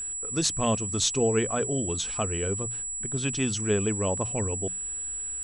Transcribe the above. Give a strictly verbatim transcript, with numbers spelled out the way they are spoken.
This part of the story I always hurry over, because it is really rather horrible.